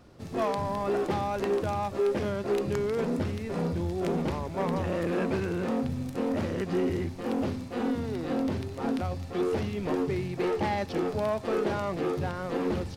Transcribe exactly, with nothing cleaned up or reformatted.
Fall all it after the nurses do, mama. Terrible headache. Mm, I love to see my baby as you walk along down the street.